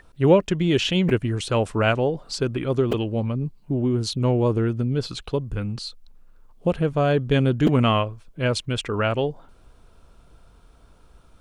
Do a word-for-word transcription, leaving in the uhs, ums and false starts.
"You ought to be ashamed of yourself, Rattle," said the other little woman, who was no other than Missus Clubpins. "What have I been a-doing of?" asked Mister Rattle.